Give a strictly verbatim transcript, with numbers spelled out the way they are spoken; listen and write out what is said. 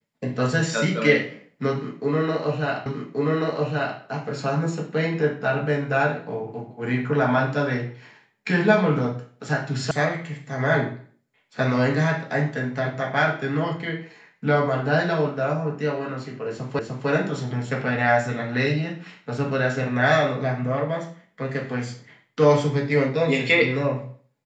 Entonces sí que no, uno no, o sea, uno no, o sea, las personas no se pueden intentar vendar o, o cubrir con la manta de ¿qué es la maldad? O sea, tú sabes que está mal. O sea, no vengas a, a intentar taparte, no, es que la maldad y la bondad es objetiva. Bueno, si por eso, fue, eso fuera, entonces no se podría hacer las leyes, no se podría hacer nada, no- las normas, porque pues todo es subjetivo Y es entonces, que no.